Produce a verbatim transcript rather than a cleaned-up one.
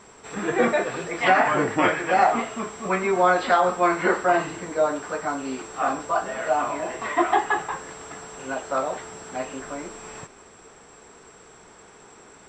Exactly. Yeah. When you want to chat with one of your friends, you can go and click on the Friends button down here. Isn't that subtle? Nice and clean.